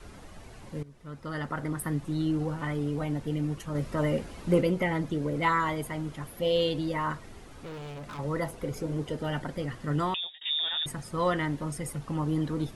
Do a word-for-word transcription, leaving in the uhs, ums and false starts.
toda la parte más antigua y bueno, tiene mucho de esto de, de venta de antigüedades, hay mucha feria, eh, ahora creció mucho toda la parte gastronómica, esa zona, entonces es como bien turístico.